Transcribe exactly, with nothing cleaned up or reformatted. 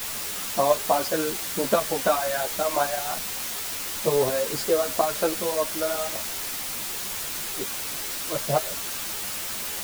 और पार्सल टूटा फूटा आया, कम आया तो है। इसके बाद पार्सल को अपना